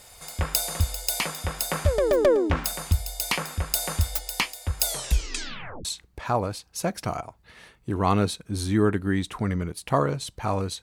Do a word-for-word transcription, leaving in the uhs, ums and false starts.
Pallas sextile. Uranus zero degrees twenty minutes Taurus, Pallas